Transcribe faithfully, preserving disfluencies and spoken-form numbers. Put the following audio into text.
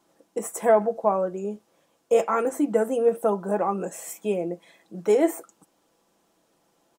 It's terrible quality. It honestly doesn't even feel good on the skin. This